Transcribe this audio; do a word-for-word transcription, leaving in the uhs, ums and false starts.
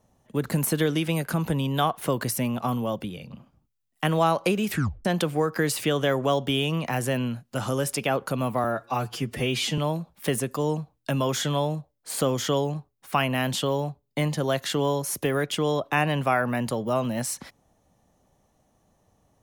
would consider leaving a company not focusing on well-being. And while eighty-three percent of workers feel their well-being, as in the holistic outcome of our occupational, physical, emotional, social, financial, intellectual, spiritual, and environmental wellness,